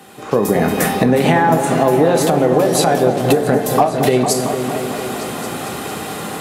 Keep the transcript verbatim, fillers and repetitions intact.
program, and they have a list on their website of different updates